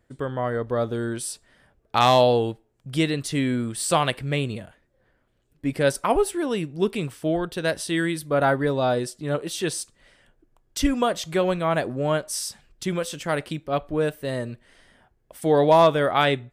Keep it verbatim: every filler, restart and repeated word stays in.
Super Mario Brothers. I'll get into Sonic Mania, because I was really looking forward to that series, but I realized, you know, it's just too much going on at once, too much to try to keep up with, and for a while there, I